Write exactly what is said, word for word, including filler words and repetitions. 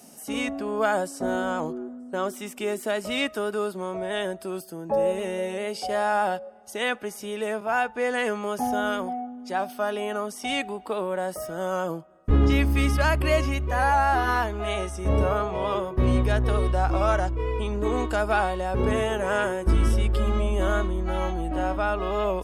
situação. Não se esqueça de todos os momentos, tu deixa sempre se levar pela emoção. Já falei, não sigo o coração. Difícil acreditar nesse teu amor. Briga toda hora e nunca vale a pena. Disse que me ama e não me dá valor.